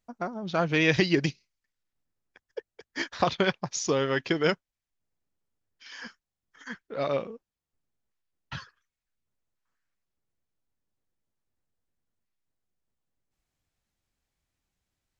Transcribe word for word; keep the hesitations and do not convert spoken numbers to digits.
آه مش عارف، هي هي دي. حرفيا حاسه كده. آه.